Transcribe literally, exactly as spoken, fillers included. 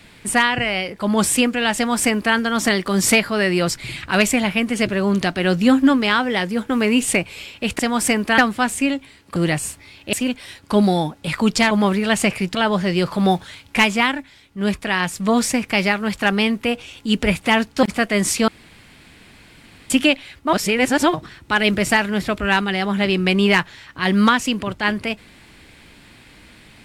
Como siempre lo hacemos, centrándonos en el consejo de Dios. A veces la gente se pregunta, pero Dios no me habla, Dios no me dice. Estamos centrados tan fácil, duras. Es decir, como escuchar, como abrir las escrituras, la voz de Dios, como callar nuestras voces, callar nuestra mente y prestar toda nuestra atención. Así que vamos a hacer eso. Para empezar nuestro programa, le damos la bienvenida al más importante